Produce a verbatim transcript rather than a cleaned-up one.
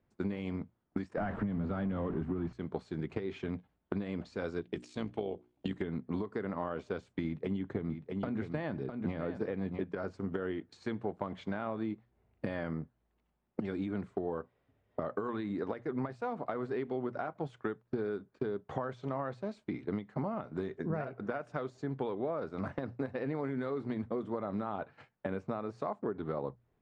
The name, at least the acronym as I know it, is really simple syndication. The name says it. It's simple. You can look at an R S S feed and you can and you understand can it. Understand you know, and it, it does some very simple functionality. And you know, even for uh, early, like myself, I was able with AppleScript to to parse an R S S feed. I mean, come on, they, right. that, that's how simple it was. And I, anyone who knows me knows what I'm not, and it's not a software developer.